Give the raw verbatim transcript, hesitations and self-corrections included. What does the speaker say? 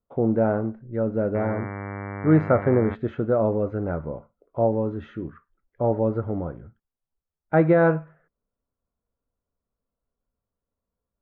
خوندند یا زدند. روی صفحه نوشته شده آواز نوا، آواز شور، آواز همایون. اگر